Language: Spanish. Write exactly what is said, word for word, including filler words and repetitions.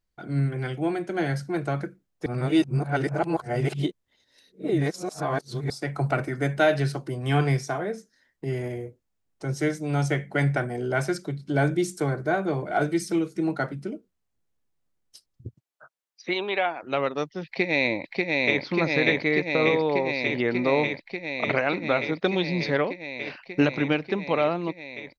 Mm, En algún momento me habías comentado que te una una letra mojada y de y de eso, ¿sabes? De compartir detalles, opiniones, ¿sabes? Eh, entonces, no sé, cuéntame, ¿la has escuch- la has visto, verdad? ¿O has visto el último capítulo? Sí, mira, la verdad es que es una serie que he estado siguiendo. Real, para serte muy sincero, la primera temporada no